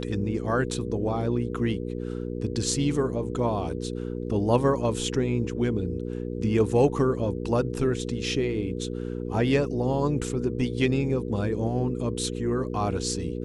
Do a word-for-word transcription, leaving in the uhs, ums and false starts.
perfect in the arts of the wily Greek, the deceiver of gods, the lover of strange women, the evoker of bloodthirsty shades, I yet longed for the beginning of my own obscure odyssey,